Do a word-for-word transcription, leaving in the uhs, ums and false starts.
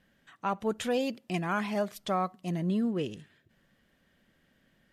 are portrayed in our health talk in a new way.